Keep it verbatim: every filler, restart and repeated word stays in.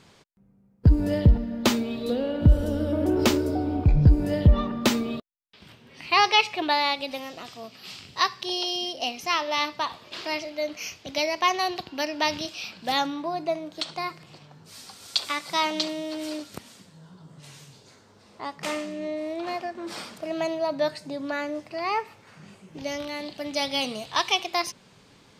Halo guys, kembali lagi dengan aku Aki. Eh salah, Pak Presiden Negara Panah untuk berbagi bambu, dan kita akan akan bermain Roblox di Minecraft dengan penjaga ini. Oke, kita